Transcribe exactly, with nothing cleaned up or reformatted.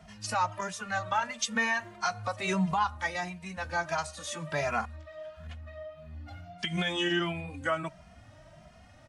sa personal management at pati yung back kaya hindi nagagastos yung pera. Tignan niyo yung gano'ng